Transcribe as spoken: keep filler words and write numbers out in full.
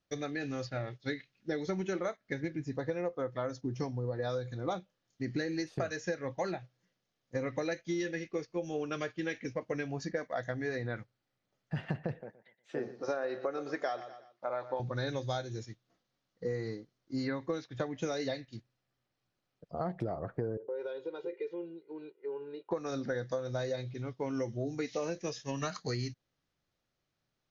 Yo también, ¿no? O sea, soy, me gusta mucho el rap, que es mi principal género, pero claro, escucho muy variado en general. Mi playlist Sí. parece rocola. El rocola aquí en México es como una máquina que es para poner música a cambio de dinero. Sí. O sea, y pones música alta para como poner en los bares y así. Eh, y yo con- escuchaba mucho Daddy Yankee. Ah, claro, es que Porque también se me hace que es un, un, un icono del reggaetón, el Daddy Yankee, ¿no? Con los Bumba y todo esto son una joyita.